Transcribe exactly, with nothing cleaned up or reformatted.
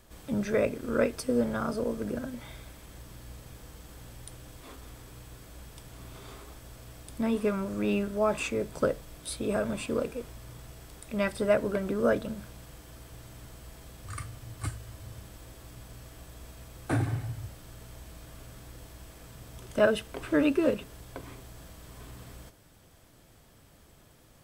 and drag it right to the nozzle of the gun. Now you can re-watch your clip, see how much you like it. And after that, we're going to do lighting. That was pretty good.